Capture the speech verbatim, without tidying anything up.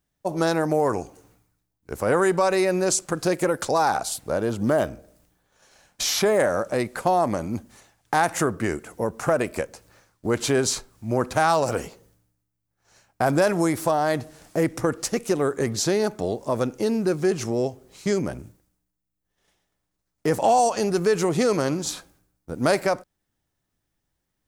All men are mortal. If everybody in this particular class, that is men, share a common attribute or predicate, which is mortality, and then we find a particular example of an individual human. If all individual humans that make up